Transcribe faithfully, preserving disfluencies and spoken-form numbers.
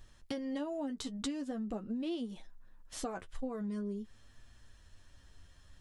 and no one to do them but me, thought poor Milly.